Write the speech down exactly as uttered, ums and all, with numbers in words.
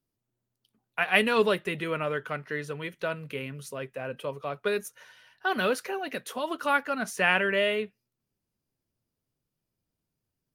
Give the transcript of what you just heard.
I, I know like they do in other countries, and we've done games like that at twelve o'clock, but it's, I don't know, it's kind of like a twelve o'clock on a Saturday.